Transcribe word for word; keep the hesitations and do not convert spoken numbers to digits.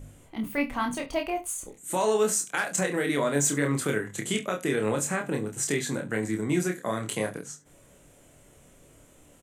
And free concert tickets? Follow us at Titan Radio on Instagram and Twitter to keep updated on what's happening with the station that brings you the music on campus.